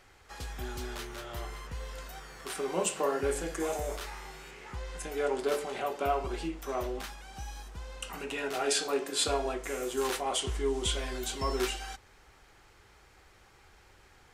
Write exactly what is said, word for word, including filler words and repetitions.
And then, uh, but for the most part, I think that'll, I think that'll definitely help out with the heat problem. And again, isolate the cell like uh, Zero Fossil Fuel was saying, and some others.